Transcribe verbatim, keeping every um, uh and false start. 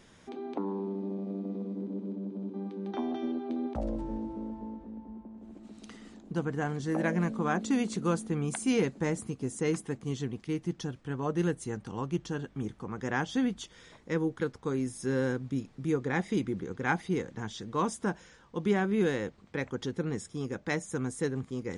Dobar dan, je Dragana Kovačević, gost emisije, pesnik, esejista, književni kritičar, prevodilac i antologičar Mirko Magarašević. Evo ukratko iz bi, biografije i bibliografije našeg gosta. Objavio je preko četrnaest knjiga pesama, sedam knjiga